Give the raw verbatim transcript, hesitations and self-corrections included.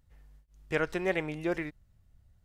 Per ottenere migliori